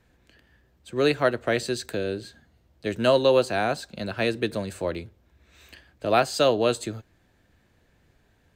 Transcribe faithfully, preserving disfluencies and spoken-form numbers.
It's really hard to price this because there's no lowest ask and the highest bid is only forty. The last sell was two hundred.